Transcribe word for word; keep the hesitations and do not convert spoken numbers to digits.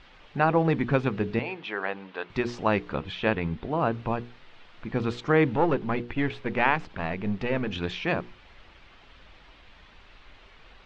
not only because of the danger and a dislike of shedding blood, but because a stray bullet might pierce the gas bag and damage the ship.